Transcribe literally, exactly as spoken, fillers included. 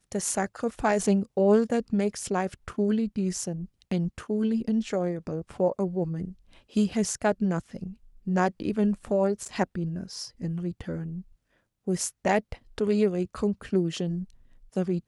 the sacrificing all that makes life truly decent and truly enjoyable for a woman, he has got nothing, not even false happiness in return. With that dreary conclusion, the